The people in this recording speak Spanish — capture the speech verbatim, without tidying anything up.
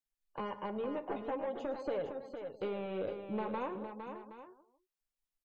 A, a mí me cuesta mucho ser eh, mamá,